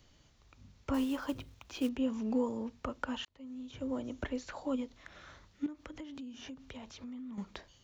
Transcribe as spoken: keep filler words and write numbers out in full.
поехать тебе в голову пока что ничего не происходит ну подожди еще пять минут